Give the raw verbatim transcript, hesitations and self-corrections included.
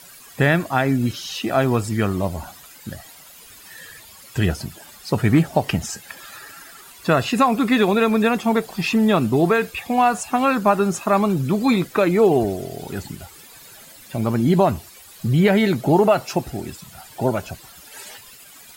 Damn, I wish I was your lover. 네, 들으셨습니다. 소피 B. 호킨스. 자, 시사 엉뚱 퀴즈. 오늘의 문제는 천구백구십 년 노벨 평화상을 받은 사람은 누구일까요? 였습니다. 정답은 이 번 미하일 고르바초프였습니다. 고르바초프.